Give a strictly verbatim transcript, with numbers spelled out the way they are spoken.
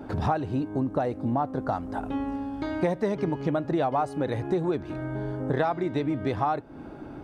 देखभाल ही उनका एकमात्र काम था। कहते हैं कि मुख्यमंत्री आवास में रहते हुए भी राबड़ी देवी बिहार